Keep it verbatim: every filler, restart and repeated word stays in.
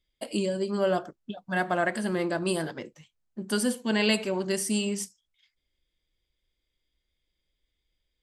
y yo digo la, la primera palabra que se me venga a mí a la mente. Entonces ponele que vos decís,